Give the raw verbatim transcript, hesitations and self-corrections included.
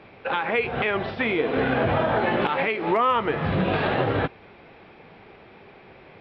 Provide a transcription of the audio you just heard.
I hate MCing. I hate rhyming.